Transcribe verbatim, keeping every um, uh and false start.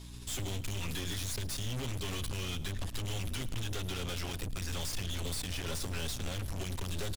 Second tour des législatives. Dans notre département, deux candidates de la majorité présidentielle iront siéger à l'Assemblée nationale pour une candidate